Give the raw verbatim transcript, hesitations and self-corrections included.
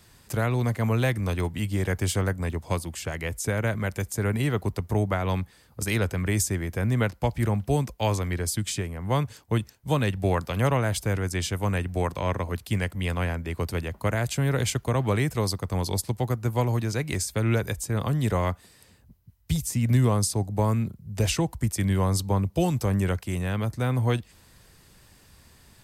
Trello nekem a legnagyobb ígéret és a legnagyobb hazugság egyszerre, mert egyszerűen évek óta próbálom az életem részévé tenni, mert papíron pont az, amire szükségem van, hogy van egy board a nyaralás tervezése, van egy board arra, hogy kinek milyen ajándékot vegyek karácsonyra, és akkor abban létrehozogatom az oszlopokat, de valahogy az egész felület egyszerűen annyira pici nüanszokban, de sok pici nüanszban pont annyira kényelmetlen, hogy